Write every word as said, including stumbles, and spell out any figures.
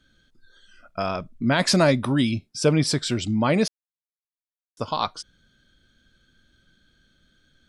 Uh, Max and I agree. seventy-sixers minus the Hawks.